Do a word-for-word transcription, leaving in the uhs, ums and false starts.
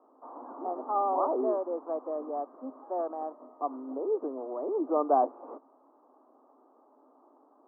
And oh, wow. There it is right there. Yeah, peach there, man. Amazing range on that.